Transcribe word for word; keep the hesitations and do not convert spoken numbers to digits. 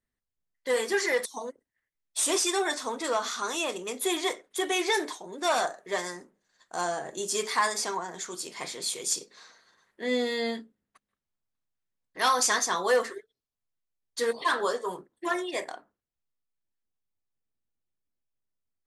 对，就是从学习都是从这个行业里面最认、最被认同的人，呃，以及他的相关的书籍开始学习。嗯，然后想想我有什么，就是看过那种专业的。